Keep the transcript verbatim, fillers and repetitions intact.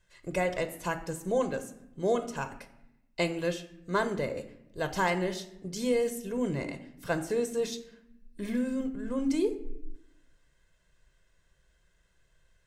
galt als Tag des Mondes, Montag, Englisch Monday, Lateinisch Dies Lunae, Französisch Lundi,